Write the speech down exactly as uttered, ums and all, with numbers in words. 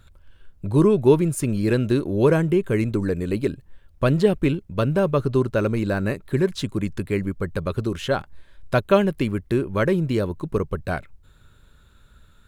குரு கோவிந்த் சிங் இறந்து ஓராண்டே கழிந்துள்ள நிலையில், பஞ்சாபில் பந்தா பகதூர் தலைமையிலான கிளர்ச்சி குறித்து கேள்விப்பட்ட பகதூர் ஷா, தக்காணத்தை விட்டு வட இந்தியாவுக்கு புறப்பட்டார்.